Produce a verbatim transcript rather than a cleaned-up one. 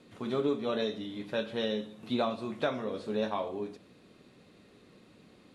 ผู้ช่วยดูပြောတဲ့ဒီ Federal ပြည်ထောင်စုတက်မတော်ဆိုတဲ့ဟာကို